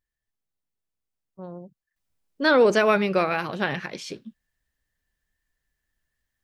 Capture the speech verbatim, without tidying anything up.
哦，那如果在外面乖乖好像也还行。